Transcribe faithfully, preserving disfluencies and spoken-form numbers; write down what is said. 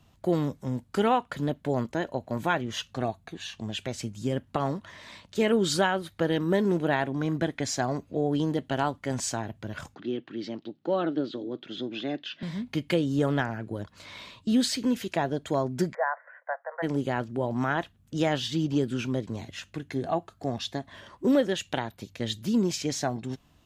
com um croque na ponta, ou com vários croques, uma espécie de arpão, que era usado para manobrar uma embarcação ou ainda para alcançar, para recolher, por exemplo, cordas ou outros objetos uhum. que caíam na água. E o significado atual de garfo está também ligado ao mar e à gíria dos marinheiros, porque, ao que consta, uma das práticas de iniciação dos